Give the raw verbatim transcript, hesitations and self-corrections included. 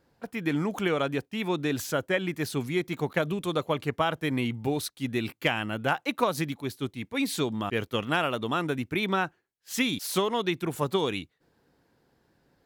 Parti del nucleo radioattivo del satellite sovietico caduto da qualche parte nei boschi del Canada e cose di questo tipo. Insomma, per tornare alla domanda di prima, sì, sono dei truffatori.